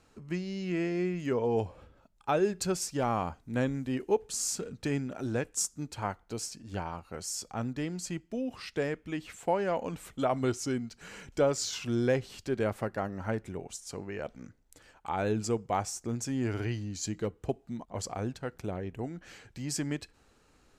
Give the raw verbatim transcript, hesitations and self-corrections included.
Video. Altes Jahr nennen die Ups den letzten Tag des Jahres, an dem sie buchstäblich Feuer und Flamme sind, das Schlechte der Vergangenheit loszuwerden. Also basteln sie riesige Puppen aus alter Kleidung, die sie mit